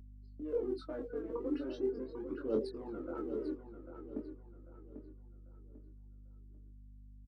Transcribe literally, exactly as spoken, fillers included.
Hier um zwei völlig unterschiedliche Situationen handelt.